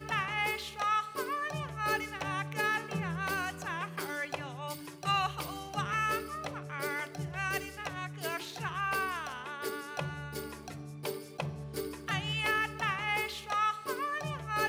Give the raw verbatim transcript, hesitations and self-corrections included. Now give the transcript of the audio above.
来耍了的那个凉菜儿哟，哦哇哇得的那个啥，哎呀来耍了